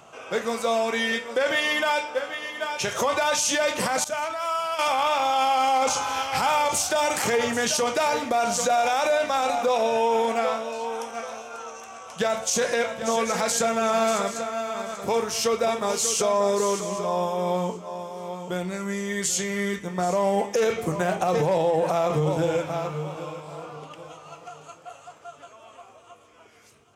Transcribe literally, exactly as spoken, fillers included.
بگذارید ببیند که خودش یک حسن است، حبس در خیمه شدن بر ضرر مردان است. گرچه ابن الحسنم پر شدم از سار الله، بنویسید مرا ابن ابا عبده.